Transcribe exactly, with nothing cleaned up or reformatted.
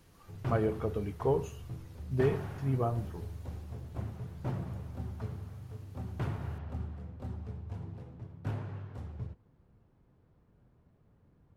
Mallorcatòlicos de Trivandrum.